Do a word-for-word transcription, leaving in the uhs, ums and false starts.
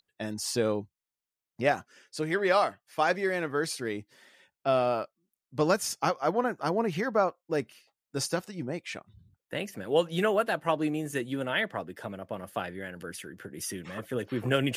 And so, yeah, so here we are, five year anniversary. Uh, but let's, I want to, I want to hear about like the stuff that you make, Sean. Thanks, man. Well, you know what? That probably means that you and I are probably coming up on a five year anniversary pretty soon, man. I feel like we've known each